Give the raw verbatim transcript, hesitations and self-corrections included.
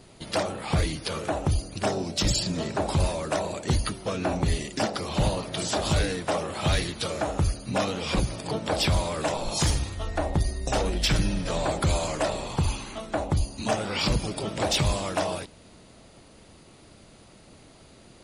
हैदर हैदर वो जिसने उखाड़ा एक पल में एक हाथ खैबर हैदर मरहब को पछाड़ा और झंडा गाड़ा मरहब को पछाड़ा।